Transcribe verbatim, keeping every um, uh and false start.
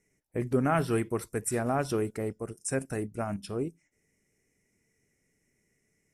Eldonaĵoj por specialaĵoj kaj por certaj branĉoj.